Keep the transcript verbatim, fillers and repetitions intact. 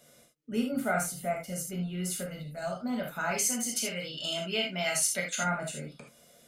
Leidenfrost effect has been used for the development of high-sensitivity ambient mass spectrometry.